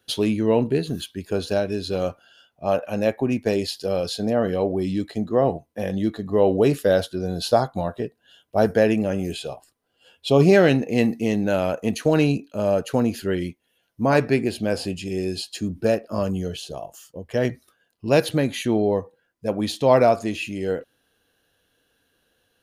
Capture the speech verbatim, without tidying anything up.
your own business, because that is a, a an equity-based uh, scenario where you can grow, and you could grow way faster than the stock market by betting on yourself. So here in in in uh, in twenty twenty-three, my biggest message is to bet on yourself. Okay, let's make sure that we start out this year